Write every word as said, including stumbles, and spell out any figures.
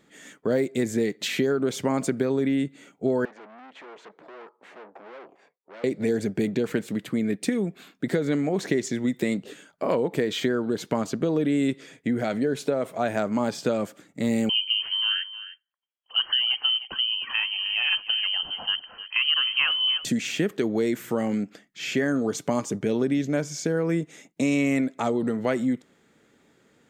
right? Is it shared responsibility, or is it mutual support for growth, right? There's a big difference between the two, because in most cases we think, oh, okay, shared responsibility. You have your stuff, I have my stuff, and to shift away from sharing responsibilities necessarily. And I would invite you